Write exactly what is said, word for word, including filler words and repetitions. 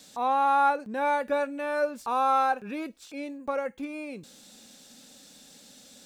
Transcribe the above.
All nut kernels are rich in protein.